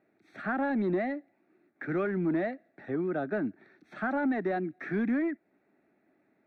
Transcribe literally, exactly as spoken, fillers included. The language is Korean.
사람이네 그럴문의 배우락은 사람에 대한 글을